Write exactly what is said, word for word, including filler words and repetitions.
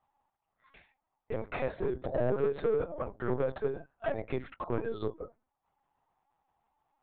Im Kessel brodelte und blubberte eine giftgrüne Suppe.